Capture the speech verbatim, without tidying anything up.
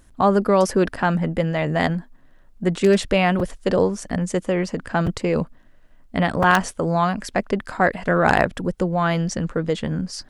All the girls who had come had been there then. The Jewish band with fiddles and zithers had come too, and at last the long-expected cart had arrived with the wines and provisions.